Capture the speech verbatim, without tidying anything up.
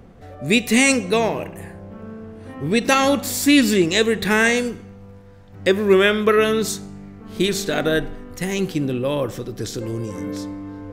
We thank God without ceasing. Every time, every remembrance, he started thanking the Lord for the Thessalonians.